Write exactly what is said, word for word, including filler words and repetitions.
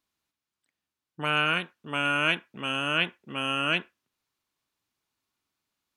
mine, mine, mine, mine.